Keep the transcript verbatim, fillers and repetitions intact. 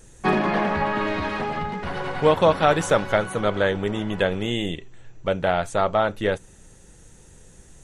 หัวข้อข่าวที่สําคัญสําหรับแรงมื้อนี้มีดังนี้บรรดาชาวบ้านที่